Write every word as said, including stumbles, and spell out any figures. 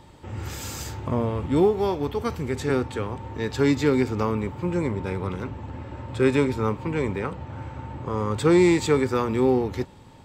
어, 요거하고 똑같은 개체였죠. 예, 저희 지역에서 나온 이 품종입니다. 이거는 저희 지역에서 나온 품종인데요. 어, 저희 지역에서 나온 요 개,